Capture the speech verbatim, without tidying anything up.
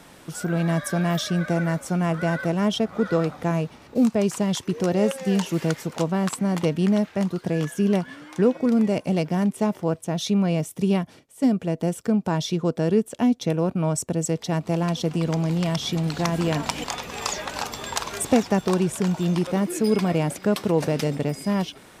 Cursului național și internațional de atelaje cu doi cai. Un peisaj pitoresc din județul Covasna devine, pentru trei zile, locul unde eleganța, forța și măiestria se împletesc în pașii hotărâți ai celor nouăsprezece atelaje din România și Ungaria. Spectatorii sunt invitați să urmărească probe de dresaj,